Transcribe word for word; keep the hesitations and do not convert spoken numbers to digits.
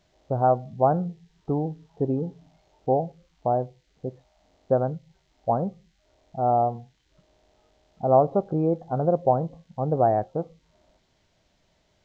So I have one, two, three, four, five, six, seven points. Um, I'll also create another point on the y-axis.